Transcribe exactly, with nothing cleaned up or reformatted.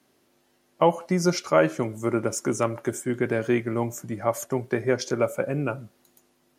Auch diese Streichung würde das Gesamtgefüge der Regelung für die Haftung der Hersteller verändern.